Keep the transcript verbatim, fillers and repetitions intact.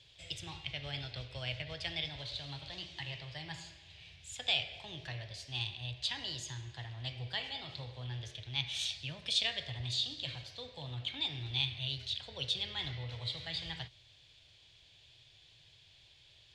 いつもエフェボへの投稿、エフェボチャンネルのご視聴誠にありがとうございます。さて今回はですね、えー、チャミーさんからのねごかいめの投稿なんですけどね、よく調べたらね新規初投稿の去年のね、えー、ほぼいちねんまえのボードをご紹介してなかった